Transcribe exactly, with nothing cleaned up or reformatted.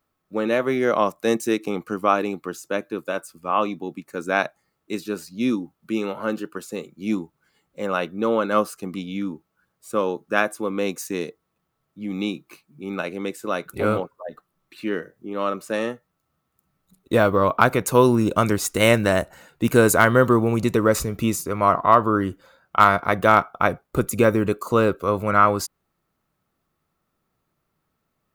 whenever you're authentic and providing perspective, that's valuable because that is just you being one hundred percent you. And like no one else can be you. So that's what makes it unique. I mean, like it makes it like yep. almost like pure. You know what I'm saying? Yeah, bro. I could totally understand that because I remember when we did the Rest in Peace in my Arbery, I, I got I put together the clip of when I was